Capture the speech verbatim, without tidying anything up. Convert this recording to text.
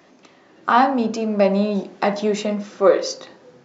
I am meeting Benny at Yishun first.